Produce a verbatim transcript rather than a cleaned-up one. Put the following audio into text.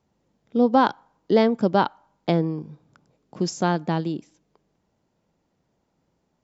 Jokbal Lamb Kebabs and Quesadillas